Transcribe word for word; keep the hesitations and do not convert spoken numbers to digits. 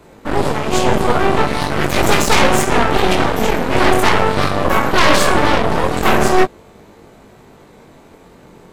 未来是否他在下一次的变场体能大赛快速漫游创新